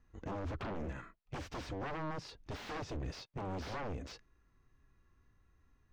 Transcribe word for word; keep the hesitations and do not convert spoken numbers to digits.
and overcoming them. It's this willingness, decisiveness, and resilience